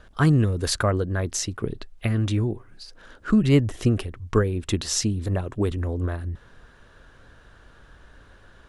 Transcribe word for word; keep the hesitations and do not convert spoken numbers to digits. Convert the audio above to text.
I know the Scarlet Knight's secret, and yours. Who did think it brave to deceive and outwit an old man?